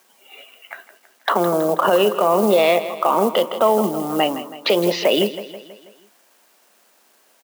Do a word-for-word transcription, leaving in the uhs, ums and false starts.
同佢講嘢講極都唔明，正死。